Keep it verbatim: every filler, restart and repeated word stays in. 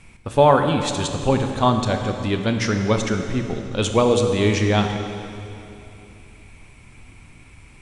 The Far East is the point of contact of the adventuring Western people, as well as of the Asiatic.